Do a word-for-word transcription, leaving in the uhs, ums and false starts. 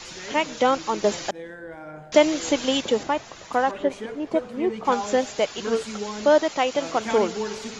crack down on this ostensibly to fight corruption, admitted new concerns that it will further tighten control.